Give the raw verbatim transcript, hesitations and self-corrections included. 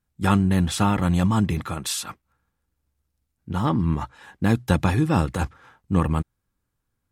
Jannen, Saaran ja Mandin kanssa. Namma, näyttääpä hyvältä, Norman.